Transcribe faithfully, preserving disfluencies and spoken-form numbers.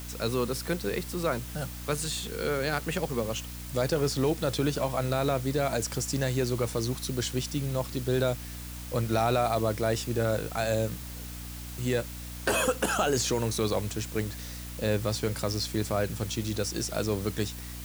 Also das könnte echt so sein. Ja. Was ich, äh, ja, hat mich auch überrascht. Weiteres Lob natürlich auch an Lala wieder, als Christina hier sogar versucht zu beschwichtigen noch die Bilder und Lala aber gleich wieder äh, hier alles schonungslos auf den Tisch bringt. Äh, was für ein krasses Fehlverhalten von Gigi das ist. Also wirklich